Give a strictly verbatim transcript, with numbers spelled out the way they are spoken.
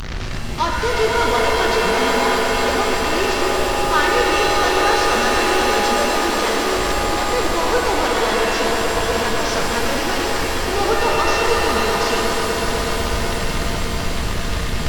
ଅତ୍ୟଧିକ ବରଫ ଜମିବା ଏବଂ ଫ୍ରିଜ୍ରୁ ପାଣି ଲିକ୍ କରିବା ସମାଧାନ ବୁଝିବାକୁ ଜାଣି ମୋତେ ବହୁତ ଭଲ ଲାଗୁଛି। ଏହାକୁ ସଫା କରିବାରେ ବହୁତ ଅସୁବିଧା ହେଉଛି।